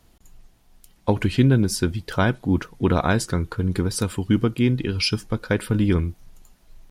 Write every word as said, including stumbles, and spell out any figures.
Auch durch Hindernisse wie Treibgut oder Eisgang können Gewässer vorübergehend ihre Schiffbarkeit verlieren.